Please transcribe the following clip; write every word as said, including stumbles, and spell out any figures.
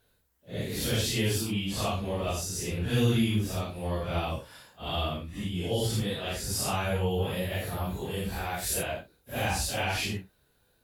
especially as we talk more about sustainability, we talk more about um, the ultimate like societal and economical impacts that fast fashion